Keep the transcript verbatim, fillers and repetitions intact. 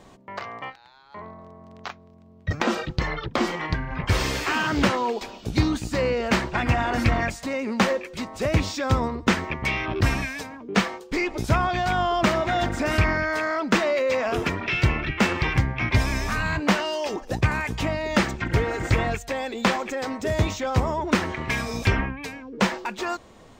I know you said I got a nasty reputation. People talking all over town, yeah. I know that I can't resist any of your temptation. I just